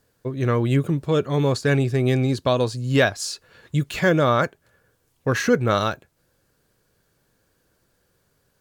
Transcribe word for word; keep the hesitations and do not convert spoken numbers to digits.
You know, you can put almost anything in these bottles. Yes, you cannot or should not